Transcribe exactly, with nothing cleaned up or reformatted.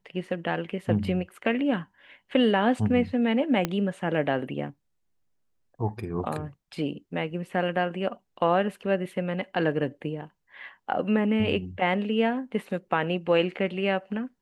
तो ये सब डाल के सब्जी हम्म। मिक्स कर लिया। फिर लास्ट में हम्म। इसमें मैंने मैगी मसाला डाल दिया। Okay okay. और जी, मैगी मसाला डाल दिया। और उसके बाद इसे मैंने अलग रख दिया। अब मैंने एक हम्म। पैन लिया जिसमें पानी बॉईल कर लिया अपना।